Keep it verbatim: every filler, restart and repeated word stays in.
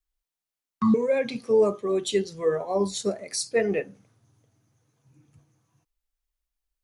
Theoretical approaches were also expanded.